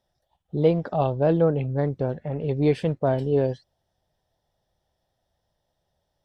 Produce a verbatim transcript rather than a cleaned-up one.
Link, a well-known inventor and aviation pioneer.